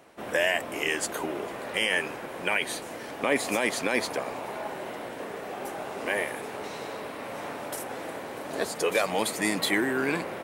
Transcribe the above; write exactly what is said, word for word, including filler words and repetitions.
That is cool. And nice. Nice, nice, nice done. Man. That's still got most of the interior in it.